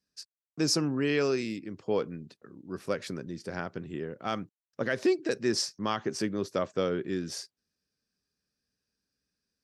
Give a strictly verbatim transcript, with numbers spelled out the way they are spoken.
there's some really important reflection that needs to happen here. Um, like I think that this market signal stuff, though, is